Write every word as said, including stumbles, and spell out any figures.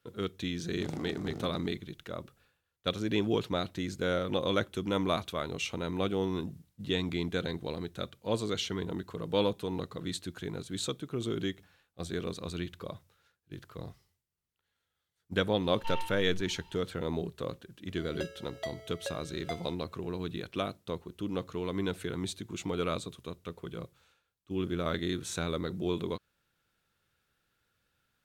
öt-tíz év, még, még talán még ritkább. Tehát az idén volt már tíz, de a legtöbb nem látványos, hanem nagyon gyengén dereng valami. Tehát az az esemény, amikor a Balatonnak a víztükrén ez visszatükröződik, azért az, az ritka. ritka. De vannak, tehát feljegyzések történelem óta, idő előtt, nem tudom, több száz éve vannak róla, hogy ilyet láttak, hogy tudnak róla, mindenféle misztikus magyarázatot adtak, hogy a túlvilági szellemek boldogak.